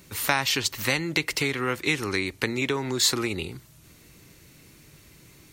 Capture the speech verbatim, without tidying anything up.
the fascist then dictator of Italy, Benito Mussolini.